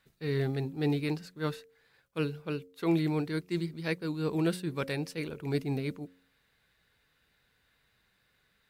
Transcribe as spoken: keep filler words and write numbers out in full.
Øh, men, men igen, så skal vi også holde, holde tungen lige i munden. Det er jo ikke det, vi, vi har ikke været ude og undersøge, hvordan taler du med din nabo.